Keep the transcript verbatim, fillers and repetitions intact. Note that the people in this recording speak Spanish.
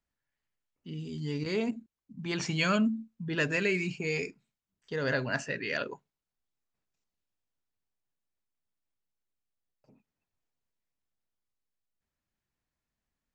Y llegué, vi el sillón, vi la tele y dije, quiero ver alguna serie, algo.